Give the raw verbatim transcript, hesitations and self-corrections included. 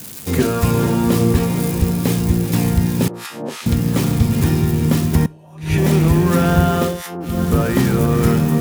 go. Walking around by your